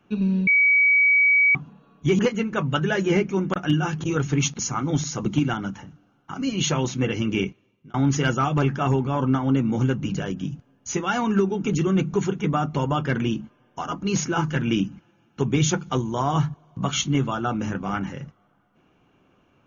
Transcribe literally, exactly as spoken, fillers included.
यही है जिनका बदला यह है कि उन पर अल्लाह की और फरिश्तानों सबकी लानत है, हमेशा उसमें रहेंगे, ना उनसे अजाब हल्का होगा और ना उन्हें मोहलत दी जाएगी, सिवाय उन लोगों के जिन्होंने कुफ्र के बाद तौबा कर ली और अपनी इस्लाह कर ली, तो बेशक अल्लाह बख्शने वाला मेहरबान है।